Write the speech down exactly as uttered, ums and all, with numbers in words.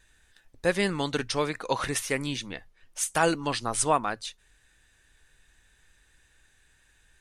Pewien mądry człowiek o chrystianizmie: stal można złamać,